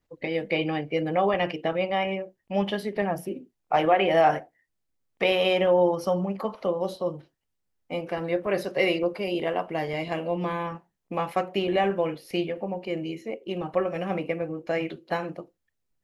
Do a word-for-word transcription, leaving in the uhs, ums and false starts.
Ok, ok, no entiendo. No, bueno, aquí también hay muchos sitios así, hay variedades, pero son muy costosos. En cambio, por eso te digo que ir a la playa es algo más, más factible al bolsillo, como quien dice, y más por lo menos a mí que me gusta ir tanto.